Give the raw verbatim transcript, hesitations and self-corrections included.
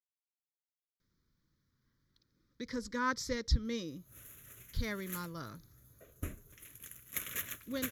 Because God said to me, carry my love. When